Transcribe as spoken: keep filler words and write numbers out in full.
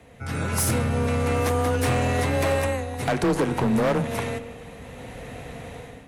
Altos del Cóndor.